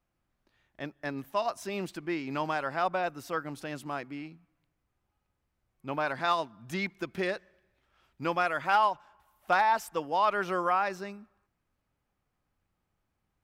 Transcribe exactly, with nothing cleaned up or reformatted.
And, and the thought seems to be, no matter how bad the circumstance might be, no matter how deep the pit, no matter how fast the waters are rising,